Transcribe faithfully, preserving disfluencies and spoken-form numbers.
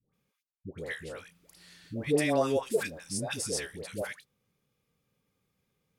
Who cares, really? Maintain a level of fitness necessary to effectively